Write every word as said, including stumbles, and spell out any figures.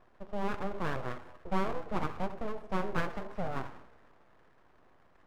Prepare umbrella. Then get a fifteen stem bunch of tulips.